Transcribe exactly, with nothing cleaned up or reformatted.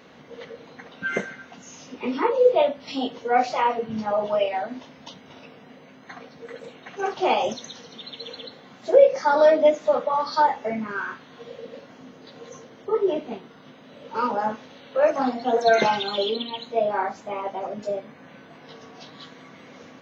And how do you get a paintbrush out of nowhere? Okay. Should we color this football hut or not? What do you think? Oh well, we're going to color it anyway, even if they are sad that we did.